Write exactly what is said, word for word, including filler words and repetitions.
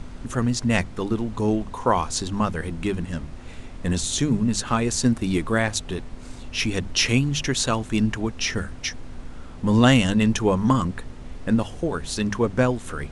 from his neck the little gold cross his mother had given him, and as soon as Hyacinthia grasped it, she had changed herself into a church, Milan into a monk, and the horse into a belfry.